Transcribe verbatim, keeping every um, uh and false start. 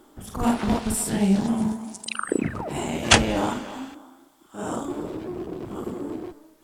Ska jag bara säga något? Hej.